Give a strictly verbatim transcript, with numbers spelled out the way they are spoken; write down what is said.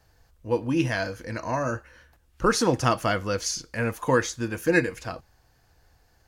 what we have in our personal top five lists, and of course the definitive top.